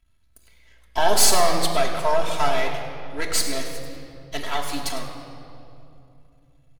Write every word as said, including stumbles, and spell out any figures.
All songs by Carl Hyde, Rick Smith, and Alfie Tongue.